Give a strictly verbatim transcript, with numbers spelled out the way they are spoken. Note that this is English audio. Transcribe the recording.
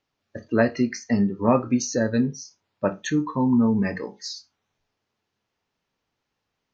athletics and rugby sevens, but took home no medals.